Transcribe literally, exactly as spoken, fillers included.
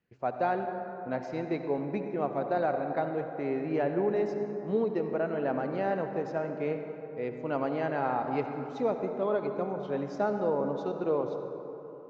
Fatal, un accidente con víctima fatal arrancando este día lunes, muy temprano en la mañana. Ustedes saben que eh, fue una mañana y exclusiva hasta esta hora que estamos realizando nosotros